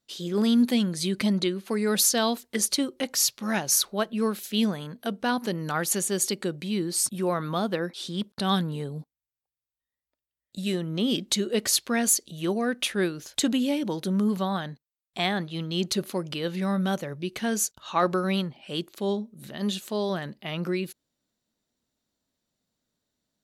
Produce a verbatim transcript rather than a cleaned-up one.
Healing things you can do for yourself is to express what you're feeling about the narcissistic abuse your mother heaped on you. You need to express your truth to be able to move on, and you need to forgive your mother because harboring hateful, vengeful, and angry